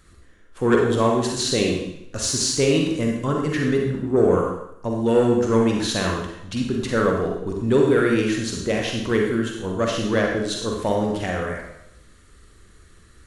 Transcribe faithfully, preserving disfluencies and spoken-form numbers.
For it was always the same, a sustained and unintermittent roar, a low, droning sound, deep and terrible, with no variations of dashing breakers or rushing rapids or falling cataract.